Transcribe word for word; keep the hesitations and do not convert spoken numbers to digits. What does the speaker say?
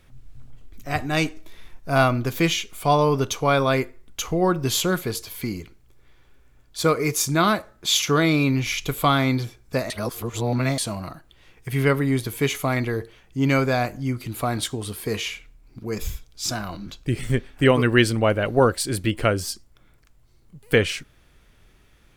At night, um, the fish follow the twilight toward the surface to feed. So it's not strange to find that sonar. If you've ever used a fish finder, you know that you can find schools of fish with sound. The, the only reason why that works is because fish